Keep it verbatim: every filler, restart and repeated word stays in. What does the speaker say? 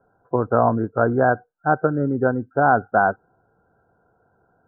فورت آمریکایی‌ات حتی نمی‌دانی چه است بست.